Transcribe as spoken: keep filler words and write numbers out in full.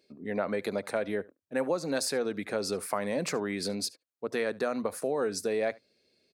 you're not making the cut here. And it wasn't necessarily because of financial reasons. What they had done before is they